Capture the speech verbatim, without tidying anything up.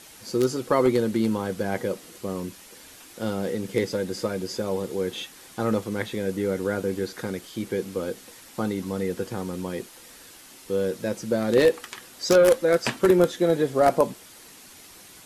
So this is probably going to be my backup phone uh, in case I decide to sell it, which I don't know if I'm actually going to do. I'd rather just kind of keep it, but if I need money at the time, I might. But that's about it. So that's pretty much going to just wrap up